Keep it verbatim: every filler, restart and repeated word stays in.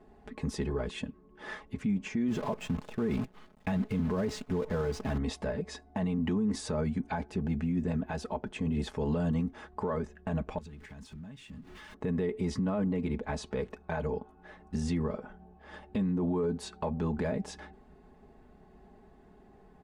for consideration. If you choose option three and embrace your errors and mistakes, and in doing so you actively view them as opportunities for learning, growth, and a positive transformation, then there is no negative aspect at all. Zero. In the words of Bill Gates,